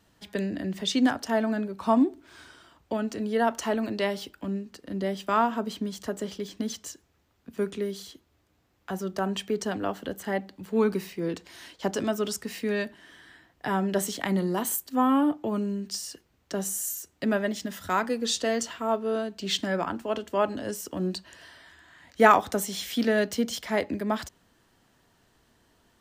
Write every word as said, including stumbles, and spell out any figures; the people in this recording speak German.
Ich bin in verschiedene Abteilungen gekommen und in jeder Abteilung, in der ich und in der ich war, habe ich mich tatsächlich nicht wirklich, also dann später im Laufe der Zeit, wohlgefühlt. Ich hatte immer so das Gefühl, ähm, dass ich eine Last war und dass immer, wenn ich eine Frage gestellt habe, die schnell beantwortet worden ist und ja, auch, dass ich viele Tätigkeiten gemacht habe.